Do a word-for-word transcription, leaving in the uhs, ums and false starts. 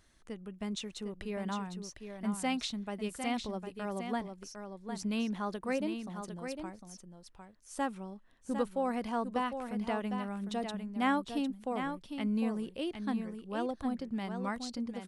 that would venture to appear in arms, and sanctioned by the example of the Earl of Lennox, whose name held a great influence in those parts. Several, who before had held back from doubting their own judgment, now came forward, and nearly eight hundred well-appointed men marched into the